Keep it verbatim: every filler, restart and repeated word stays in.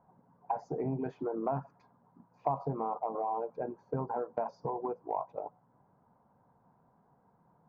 As the Englishmen left, Fatima arrived and filled her vessel with water.